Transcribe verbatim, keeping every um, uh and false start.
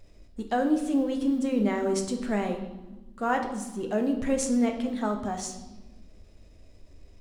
The only thing we can do now is to pray. God is the only person that can help us.